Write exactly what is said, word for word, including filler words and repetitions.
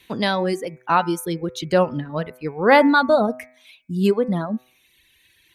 know is obviously what you don't know. And if you read my book, you would know.